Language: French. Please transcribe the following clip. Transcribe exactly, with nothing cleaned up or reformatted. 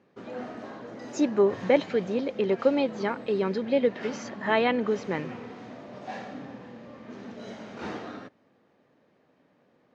Thibaut Belfodil est le comédien ayant doublé le plus Ryan Guzman.